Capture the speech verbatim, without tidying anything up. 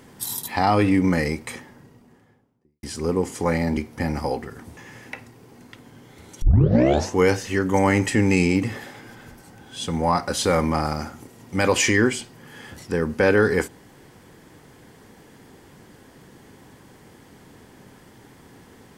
how you make these little flange pen holder. Off with, you're going to need some some uh, metal shears. They're better if